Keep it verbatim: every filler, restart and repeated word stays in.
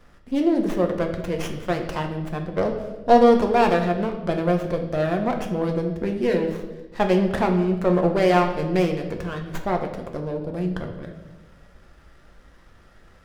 He knew the sort of reputation Frank had in Centerville, although the latter had not been a resident there much more than three years, having come from away off in Maine at the time his father took the local rank over.